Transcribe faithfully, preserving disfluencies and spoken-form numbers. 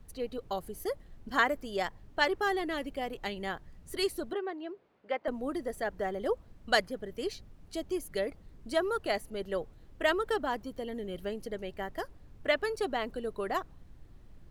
administrative officer, భారతీయ పరిపాలనాధికారి అయిన శ్రీ సుబ్రహ్మణ్యం గత మూడు దశాబ్దాలలో మధ్యప్రదేశ్, ఛత్తీస్గఢ్, జమ్మూ కాశ్మీర్లో ప్రముఖ బాధ్యతలను నిర్వహించడమే కాక ప్రపంచ బ్యాంకులో కూడా